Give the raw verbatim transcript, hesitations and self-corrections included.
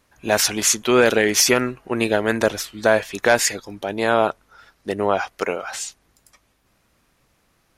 La solicitud de revisión únicamente resultaba eficaz si acompañaba de nuevas pruebas.